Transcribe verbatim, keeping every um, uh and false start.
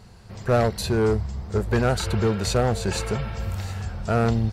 Proud to have been asked to build the sound system, and